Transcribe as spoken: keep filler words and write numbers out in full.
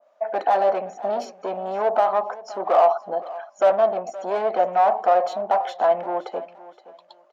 wird allerdings nicht dem Neobarock zugeordnet, sondern dem Stil der norddeutschen Backsteingotik.